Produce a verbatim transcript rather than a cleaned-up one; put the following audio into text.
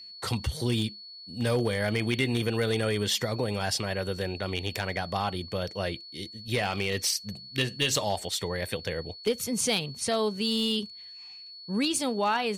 complete nowhere. I mean, we didn't even really know he was struggling last night other than, I mean, he kind of got bodied, but like, it, yeah, I mean, it's, this, this is an awful story. I feel terrible. It's insane. So the reason why is